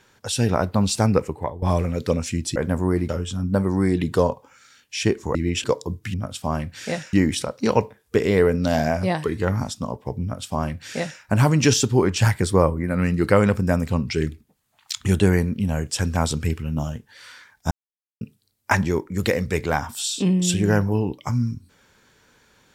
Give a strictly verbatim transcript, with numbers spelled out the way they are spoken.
I say, like, I'd done stand-up for quite a while and I'd done a few T V. I'd never really goes and I'd never really got shit for it. She got abuse, that's fine. Yeah. Use like the odd bit here and there, yeah. but you go, that's not a problem, that's fine. Yeah. And having just supported Jack as well, you know what I mean? You're going up and down the country, you're doing, you know, ten thousand people a night, and, and you're you're getting big laughs. Mm. So you're going, well, I'm